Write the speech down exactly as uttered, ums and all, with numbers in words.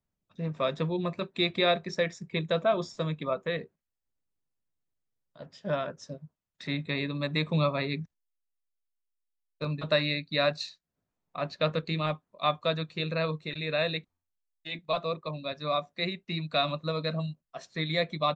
अरे वाह, जब वो मतलब के के आर की साइड से खेलता था उस समय की बात है। अच्छा अच्छा। ठीक है, ये तो मैं देखूंगा भाई एकदम। बताइए कि आज आज का तो टीम आप आपका जो खेल रहा है वो खेल ही रहा है, लेकिन एक बात और कहूंगा, जो आपके ही टीम का मतलब, अगर हम ऑस्ट्रेलिया की बात